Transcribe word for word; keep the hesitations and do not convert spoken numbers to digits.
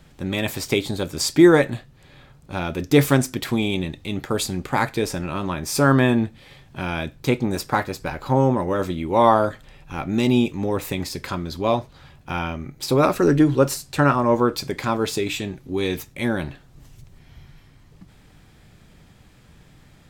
the manifestations of the Spirit, uh, the difference between an in-person practice and an online sermon, uh, taking this practice back home or wherever you are, uh, many more things to come as well. Um, so without further ado, let's turn on over to the conversation with Aaron.